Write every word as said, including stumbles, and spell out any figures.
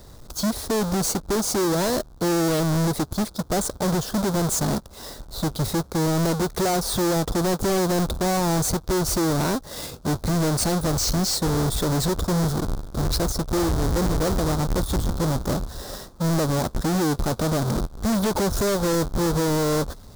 de C P C E un et un effectif qui passe en dessous de vingt-cinq. Ce qui fait qu'on a des classes entre vingt et un et vingt-trois en C P C E un et puis vingt-cinq vingt-six euh, sur les autres niveaux. Donc ça c'était une bonne nouvelle d'avoir un poste supplémentaire. Nous l'avons appris au printemps dernier. Plus de confort euh, pour euh,